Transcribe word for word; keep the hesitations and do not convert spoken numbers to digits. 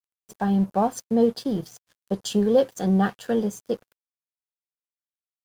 by embossed motifs for tulips and naturalistic